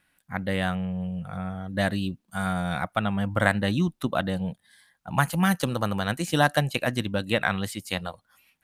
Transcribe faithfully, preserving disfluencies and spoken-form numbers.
ada yang, eee, dari, eee, apa namanya, beranda YouTube, ada yang macam-macam teman-teman. Nanti silakan cek aja di bagian analisis channel.